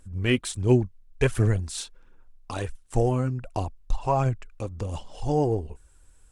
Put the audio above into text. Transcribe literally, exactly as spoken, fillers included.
makes no difference. I formed a part of the whole.